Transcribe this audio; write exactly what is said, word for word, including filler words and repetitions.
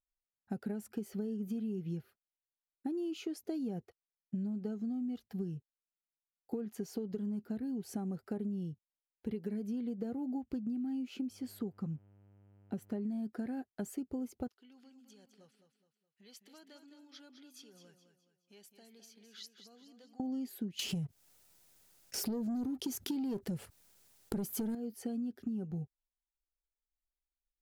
окраской своих деревьев. Они еще стоят, но давно мертвы. Кольца содранной коры у самых корней преградили дорогу поднимающимся соком. Остальная кора осыпалась под клювами дятлов. Листва давно уже облетела, и остались лишь стволы да голые сучья. Словно руки скелетов, простираются они к небу.